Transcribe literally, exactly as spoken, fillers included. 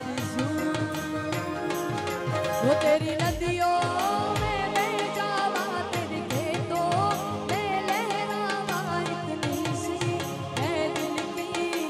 वो तेरी नदियों में मैं जावा, तेरे खेतों में लहरावा, इतनी सी है दिल की